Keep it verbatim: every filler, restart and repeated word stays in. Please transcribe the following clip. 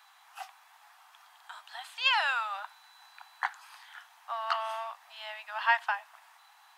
Oh, bless you. Oh, yeah, we go. High five.